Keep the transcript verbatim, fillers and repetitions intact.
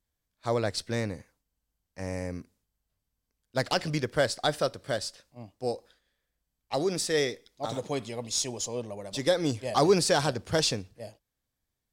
how will I explain it? Um, like I can be depressed. I felt depressed, mm. but I wouldn't say not to I, the point you're gonna be suicidal or whatever. Do you get me? Yeah, I yeah. wouldn't say I had depression. Yeah.